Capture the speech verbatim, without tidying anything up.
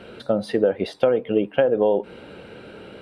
considered historically credible.